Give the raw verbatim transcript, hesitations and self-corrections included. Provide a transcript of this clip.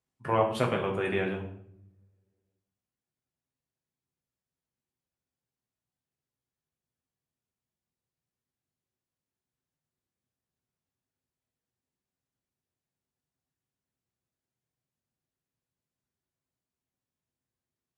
Roba mucha pelota, diría yo.